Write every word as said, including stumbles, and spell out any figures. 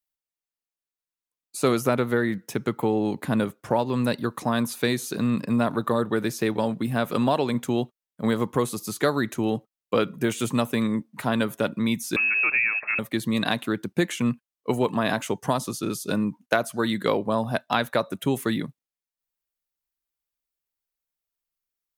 So is that a very typical kind of problem that your clients face in, in that regard, where they say, well, we have a modeling tool and we have a process discovery tool, but there's just nothing kind of that meets it, kind of gives me an accurate depiction of what my actual process is. And that's where you go, well, I've got the tool for you.